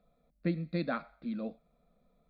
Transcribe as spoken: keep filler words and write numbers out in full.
Pentedattilo